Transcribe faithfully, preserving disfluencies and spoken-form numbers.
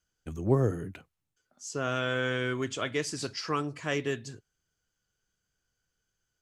of the word. So, which I guess is a truncated